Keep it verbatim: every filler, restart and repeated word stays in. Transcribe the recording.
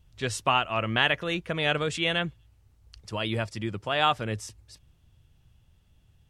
just spot automatically coming out of Oceania. It's why you have to do the playoff, and it's